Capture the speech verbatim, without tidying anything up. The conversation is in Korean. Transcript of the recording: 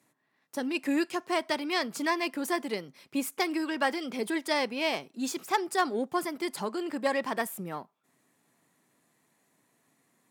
전미교육협회에 따르면 지난해 교사들은 비슷한 교육을 받은 대졸자에 비해 이십삼 점 오 퍼센트 적은 급여를 받았으며